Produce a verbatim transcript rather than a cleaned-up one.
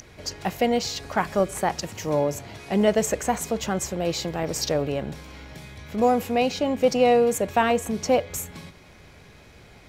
A finished, crackled set of drawers, another successful transformation by Rust-Oleum. For more information, videos, advice and tips,